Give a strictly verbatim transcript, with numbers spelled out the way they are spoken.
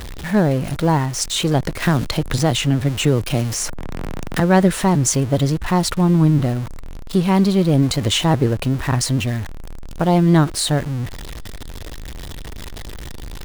Hurry, at last, she let the Count take possession of her jewel case. I rather fancied that as he passed one window, he handed it in to the shabby-looking passenger, but I am not certain.